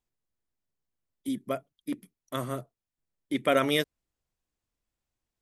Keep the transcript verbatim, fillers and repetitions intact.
Y, pa- y, ajá, y para mí